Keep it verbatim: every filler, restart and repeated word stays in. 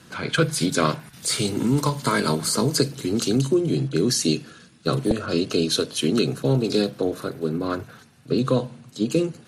提出指責。前五角大樓首席軟件官員表示，由於喺技術轉型方面嘅步伐緩慢，美國已經